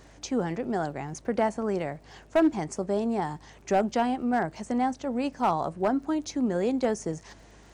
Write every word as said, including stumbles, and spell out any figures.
two hundred milligrams per deciliter. From Pennsylvania, drug giant Merck has announced a recall of one point two million doses